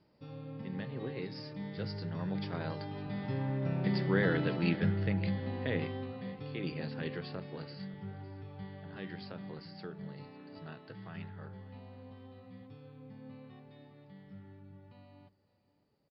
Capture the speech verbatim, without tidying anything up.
In many ways, just a normal child. It's rare that we even think, hey, Katie has hydrocephalus. And hydrocephalus certainly does not define her.